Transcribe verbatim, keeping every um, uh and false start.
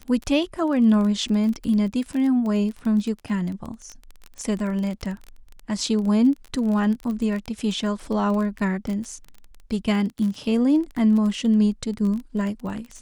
"We take our nourishment in a different way from you cannibals," said Arletta, as she went to one of the artificial flower gardens, began inhaling, and motioned me to do likewise.